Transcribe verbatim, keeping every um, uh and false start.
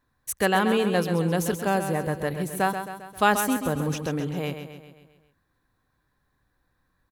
اس کلام نظم و نثر کا زیادہ تر حصہ فارسی پر مشتمل ہے۔